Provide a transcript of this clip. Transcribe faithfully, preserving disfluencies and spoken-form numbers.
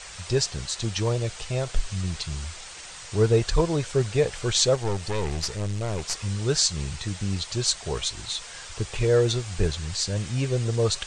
distance to join a camp meeting, where they totally forget for several days and nights in listening to these discourses the cares of business and even the most